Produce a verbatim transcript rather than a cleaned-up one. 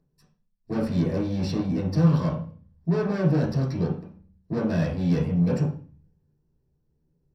وفي أي شيء ترغب؟ وماذا تطلب؟ وما هي همتك؟